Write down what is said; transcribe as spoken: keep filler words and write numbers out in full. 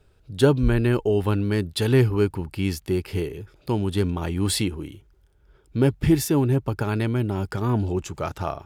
جب میں نے اوون میں جلے ہوئے کوکیز دیکھے تو مجھے مایوسی ہوئی۔ میں پھر سے انہیں پکانے میں ناکام ہو چکا تھا۔